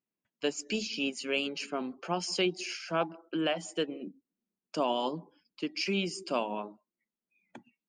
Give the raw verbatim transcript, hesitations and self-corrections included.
The species range from prostrate shrub less than tall to trees tall.